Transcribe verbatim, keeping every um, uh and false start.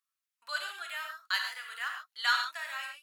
బొరుముర, అధరముర, లాంతారాయ్,